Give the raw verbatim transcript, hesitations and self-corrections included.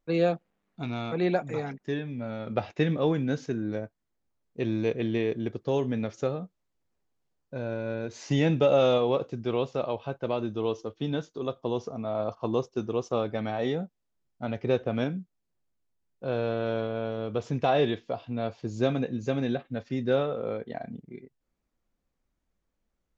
فليه أنا فليه لا يعني. بحترم بحترم قوي الناس اللي اللي اللي بتطور من نفسها، آه، سيان بقى وقت الدراسة أو حتى بعد الدراسة. في ناس تقول لك خلاص أنا خلصت دراسة جامعية، أنا كده تمام. آه، بس أنت عارف إحنا في الزمن الزمن اللي إحنا فيه ده، آه، يعني